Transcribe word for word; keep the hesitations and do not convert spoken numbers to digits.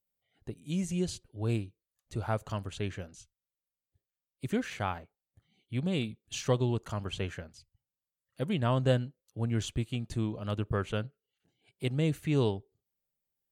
The easiest way to have conversations. If you're shy, you may struggle with conversations. Every now and then, when you're speaking to another person, it may feel